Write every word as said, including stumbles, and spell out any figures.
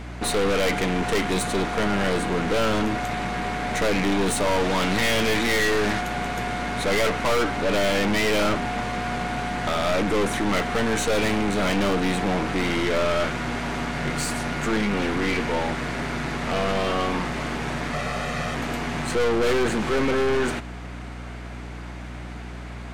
so that I can take this to the printer as we're done. Try to do this all one-handed here. So I got a part that I made up. Uh, I go through my printer settings. I know these won't be uh, extremely readable. Um, so layers and perimeters.